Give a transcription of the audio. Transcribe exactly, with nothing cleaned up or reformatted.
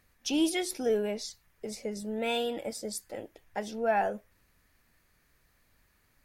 Jesus Lewis is his main assistant as well.